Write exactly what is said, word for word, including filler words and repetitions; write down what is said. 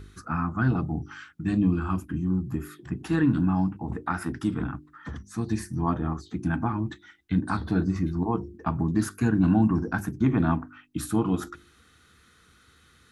are available, then you will have to use the, the carrying amount of the asset given up. So this is what I was speaking about, and actually this is what about this carrying amount of the asset given up is what was